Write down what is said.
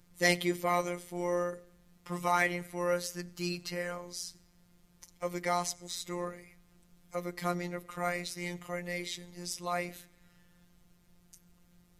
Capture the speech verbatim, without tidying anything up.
Thank you, Father, for providing for us the details of the gospel story, of the coming of Christ, the incarnation, his life,